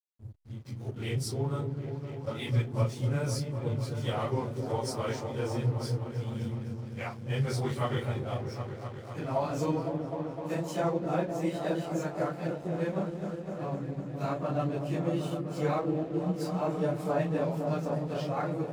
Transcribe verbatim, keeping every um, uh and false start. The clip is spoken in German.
die, die Problemzone, dann eben mit Martinez und Thiago auch zwei Spieler sind, die, ja, nennen wir es ruhig Wackelkandidaten. Genau, also wenn Thiago bleibt, sehe ich ehrlich gesagt gar keine Probleme. Ähm, da hat man dann mit Kimmich, Thiago und Adrian Fein, der oftmals auch unterschlagen wird,